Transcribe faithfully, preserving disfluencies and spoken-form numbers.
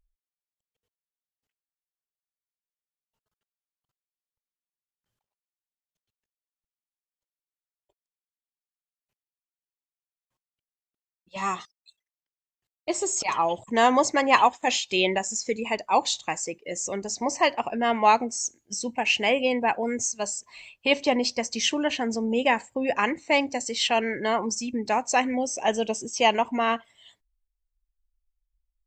Ja, ist es ja auch, ne? Muss man ja auch verstehen, dass es für die halt auch stressig ist. Und das muss halt auch immer morgens super schnell gehen bei uns. Was hilft ja nicht, dass die Schule schon so mega früh anfängt, dass ich schon, ne, um sieben dort sein muss. Also das ist ja noch mal